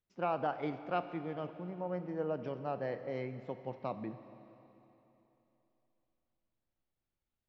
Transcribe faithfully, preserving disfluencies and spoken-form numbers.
strada e il traffico in alcuni momenti della giornata è, è insopportabile.